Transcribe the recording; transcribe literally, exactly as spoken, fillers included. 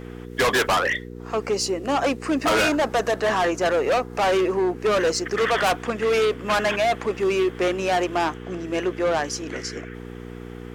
ပြောပြပါတယ်ဟုတ်ကဲ့ရှင်နော်အဲ့ဖွံ့ဖြိုးရေးနဲ့ပတ်သက်တဲ့ဟာတွေကြတော့ရောဘာဟိုပြောလဲရှင်သူတို့ဘက်ကဖွံ့ဖြိုးရေးမြန်မာနိုင်ငံရဲ့ဖွံ့ဖြိုးရေးဘယ်နေရာတွေမှာကူညီမယ်လို့ပြောတာရှိလဲရှင်